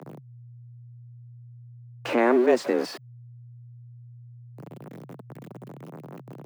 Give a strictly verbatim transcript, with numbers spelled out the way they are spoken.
Cam Vistas.